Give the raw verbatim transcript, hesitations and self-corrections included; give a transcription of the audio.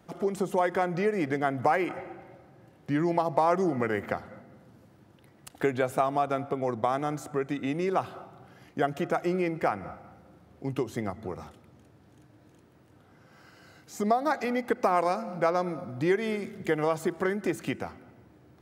pun sesuaikan diri dengan baik di rumah baru mereka. Kerjasama dan pengorbanan seperti inilah yang kita inginkan untuk Singapura. Semangat ini ketara dalam diri generasi perintis kita.